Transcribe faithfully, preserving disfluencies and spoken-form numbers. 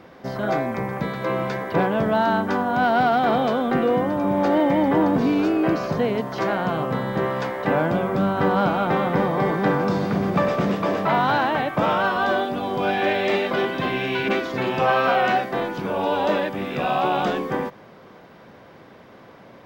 Son, turn around. Oh, he said, child, turn around. I found a way that leads to life and joy beyond.